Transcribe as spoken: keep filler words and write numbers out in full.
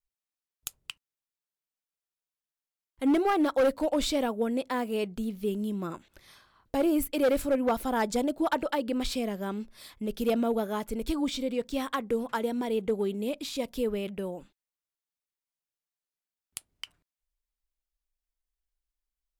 Nĩ mwena ũrĩkũ ũceragwo nĩ agendi thĩ ng'ima? Paris ĩrĩa ĩrĩ bũrũri wa Faranja nĩkuo andũ aingĩ maceraga, nĩ kĩrĩa maugaga atĩ nĩ kĩgucĩrĩrio kĩa andũ arĩa marĩ ndũgũ-inĩ cia kĩwendo.